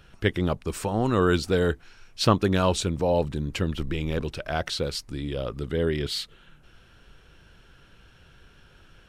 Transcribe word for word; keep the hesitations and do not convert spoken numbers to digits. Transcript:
picking up the phone, or is there something else involved in terms of being able to access the uh, the various